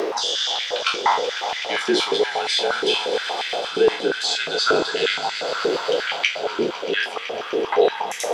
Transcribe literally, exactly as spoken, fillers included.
If this was my search, they could send us out to him.